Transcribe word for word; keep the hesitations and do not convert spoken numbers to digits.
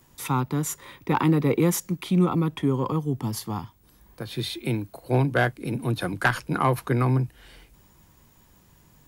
Vaters, der einer der ersten Kinoamateure Europas war. Das ist in Kronberg in unserem Garten aufgenommen.